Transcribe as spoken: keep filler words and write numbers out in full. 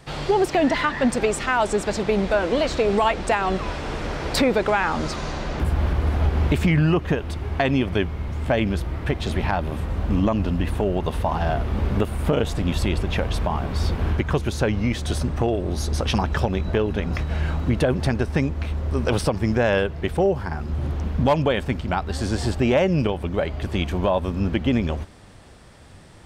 What was going to happen to these houses that have been burnt literally right down to the ground? If you look at any of the famous pictures we have of London before the fire, the first thing you see is the church spires. Because we're so used to St Paul's, such an iconic building, we don't tend to think that there was something there beforehand. One way of thinking about this is this is the end of a great cathedral rather than the beginning of.